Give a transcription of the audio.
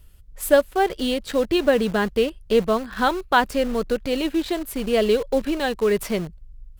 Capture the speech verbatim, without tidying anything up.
সফর ইয়ে ছোটি বড়ি বাঁতে এবং হাম পাঁচের মতো টেলিভিশন সিরিয়ালেও অভিনয় করেছেন।